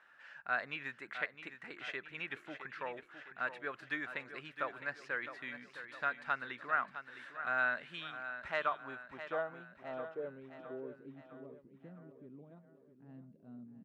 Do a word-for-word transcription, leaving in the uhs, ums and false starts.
Uh, he needed a dic- dictatorship, he needed full control uh, to be able to do the things that he felt was necessary to, to turn, turn the league around. Uh, he paired up with, with Jeremy. Uh, Jeremy was a lawyer, and um,